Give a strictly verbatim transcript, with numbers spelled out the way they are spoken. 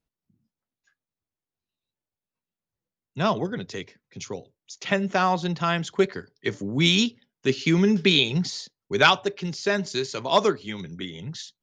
No, we're going to take control. It's ten thousand times quicker. If we, the human beings, without the consensus of other human beings,